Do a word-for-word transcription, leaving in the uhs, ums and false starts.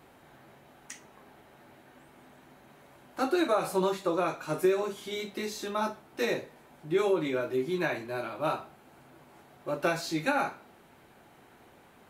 例えばその人が風邪をひいてしまって料理ができないならば、私が